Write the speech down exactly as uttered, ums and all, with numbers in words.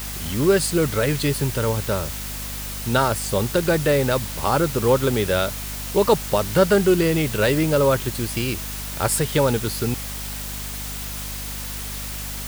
యూఎస్లో డ్రైవ్ చేసిన తర్వాత నా సొంత గడ్డ అయిన భారత్ రోడ్ల మీద ఒక పద్ధతంటూ లేని డ్రైవింగ్ అలవాట్లు చూసి అసహ్యం అనిపిస్తుంది.